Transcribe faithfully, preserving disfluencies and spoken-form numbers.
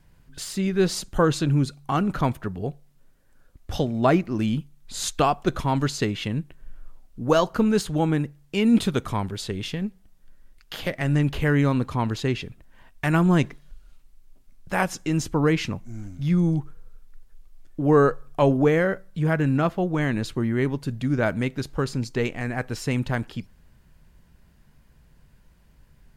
see this person who's uncomfortable politely stop the conversation, welcome this woman into the conversation, ca- and then carry on the conversation. And I'm like, that's inspirational. Mm. You were aware, you had enough awareness where you're able to do that, make this person's day, and at the same time keep